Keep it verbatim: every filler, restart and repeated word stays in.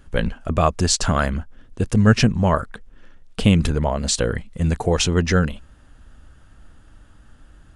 happened about this time that the merchant Mark came to the monastery in the course of a journey.